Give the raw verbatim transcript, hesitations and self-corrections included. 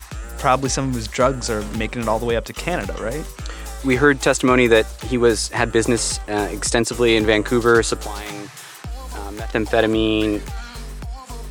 probably some of his drugs are making it all the way up to Canada, right? We heard testimony that he was had business uh, extensively in Vancouver supplying uh, methamphetamine,